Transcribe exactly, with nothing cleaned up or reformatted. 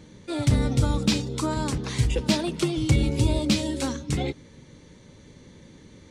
N'importe quoi, je perds l'équilibre, viens me voir.